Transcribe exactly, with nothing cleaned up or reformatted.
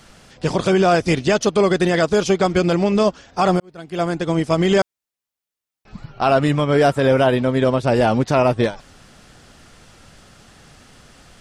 que Jorge Vilda va a decir, ya he hecho todo lo que tenía que hacer, soy campeón del mundo, ahora me voy tranquilamente con mi familia. Ahora mismo me voy a celebrar y no miro más allá. Muchas gracias.